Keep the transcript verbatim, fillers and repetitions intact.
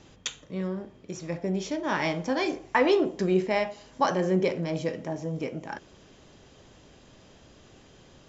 you know it's recognition lah and sometimes I mean to be fair what doesn't get measured doesn't get done